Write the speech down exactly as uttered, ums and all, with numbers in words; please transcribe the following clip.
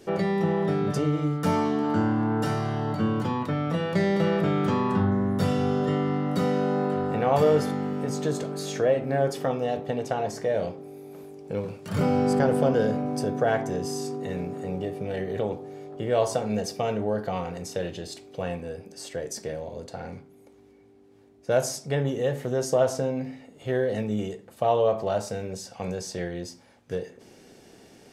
D. And all those, it's just straight notes from that pentatonic scale. It'll, it's kind of fun to, to practice and, and get familiar. It'll give you all something that's fun to work on instead of just playing the, the straight scale all the time. So that's going to be it for this lesson. Here in the follow-up lessons on this series, the